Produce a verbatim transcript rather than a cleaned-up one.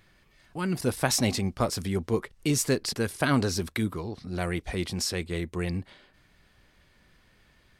One of the fascinating parts of your book is that the founders of Google, Larry Page and Sergey Brin,